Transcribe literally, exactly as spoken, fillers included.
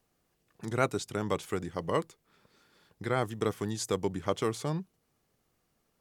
Gra też trębacz Freddie Hubbard. Gra wibrafonista Bobby Hutcherson.